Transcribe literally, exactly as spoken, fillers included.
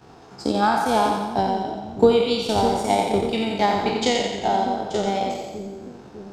सो so, यहाँ से आप कोई भी सवाल से आए डॉक्यूमेंट या पिक्चर जो है